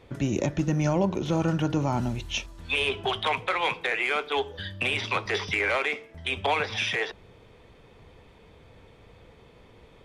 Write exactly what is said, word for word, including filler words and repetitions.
bi epidemiolog Zoran Radovanović. Mi u tom prvom periodu nismo testirali i bolest šest